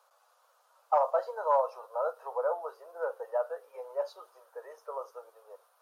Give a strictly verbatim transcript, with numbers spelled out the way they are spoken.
A la pàgina de la jornada trobareu l'agenda detallada i enllaços d'interès de l'esdeveniment.